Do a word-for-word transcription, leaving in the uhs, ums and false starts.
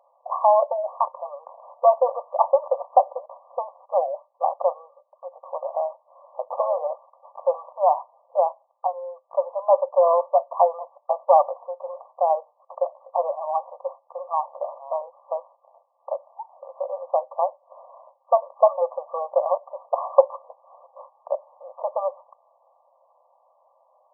how it all happened. But I think, this, I think it was such a so small, like, um, what do you call it, a, a tourist thing, yeah, yeah. And there was another girl that came as, as well, but she didn't stay. I guess, I don't know why, she just didn't like it, so, so but it was, it was okay. Some, some of the people were a bit odd, just because there was